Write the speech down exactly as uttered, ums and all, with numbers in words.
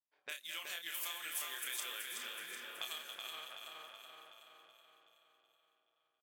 That you don't have your phone in front of your face, really. Uh-huh, uh-huh.